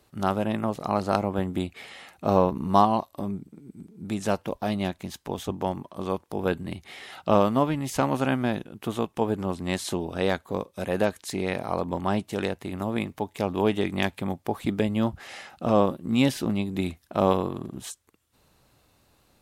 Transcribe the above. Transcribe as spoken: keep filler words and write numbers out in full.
na verejnosť, ale zároveň by mal byť za to aj nejakým spôsobom zodpovedný. Noviny samozrejme tú zodpovednosť nesú, hej, ako redakcie alebo majitelia tých novín, pokiaľ dôjde k nejakému pochybeniu, nie sú nikdy